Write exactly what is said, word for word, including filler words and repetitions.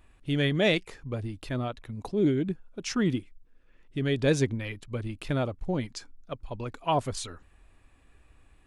He may make, but he cannot conclude, a treaty. He may designate, but he cannot appoint, a public officer.